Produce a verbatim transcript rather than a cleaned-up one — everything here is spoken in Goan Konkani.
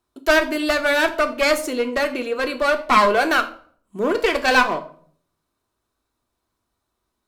उतर दिल्ल्या वेळार तो गॅस सिलिंडर डिलिव्हरी बॉय पावलो ना म्हूण तिडकलां हांव.